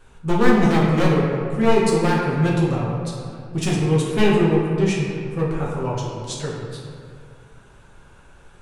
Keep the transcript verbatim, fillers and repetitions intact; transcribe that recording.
The one without the other creates a lack of mental balance, which is the most favorable condition for a pathological disturbance.